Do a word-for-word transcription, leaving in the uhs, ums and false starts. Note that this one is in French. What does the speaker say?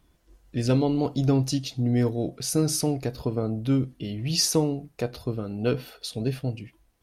Les amendements identiques numéros cinq cent quatre-vingt-deux et huit cent quatre-vingt-neuf sont défendus.